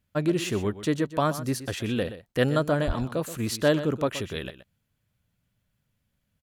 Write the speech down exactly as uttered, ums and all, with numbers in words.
मागीर शेवटचे जे पांच दीस आशिल्ले, तेन्ना ताणें आमकां फ्री स्टायल करपाक शिकयलें.